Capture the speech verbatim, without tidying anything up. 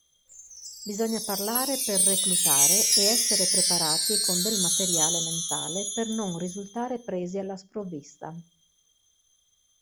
Bisogna parlare per reclutare e essere preparati con del materiale mentale per non risultare presi alla sprovvista.